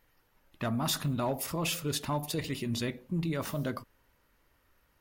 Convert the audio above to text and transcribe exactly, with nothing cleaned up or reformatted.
Der Maskenlaubfrosch frisst hauptsächlich Insekten, die er von der